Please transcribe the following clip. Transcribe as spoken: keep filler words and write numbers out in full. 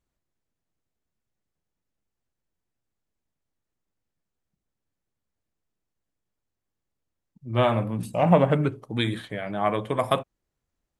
لا، انا بصراحه بحب الطبيخ يعني على طول.